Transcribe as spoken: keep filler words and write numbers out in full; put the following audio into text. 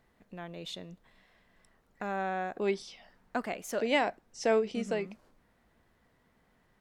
in our nation. Uh, Oy. Okay, so... But yeah, so he's mm-hmm. like...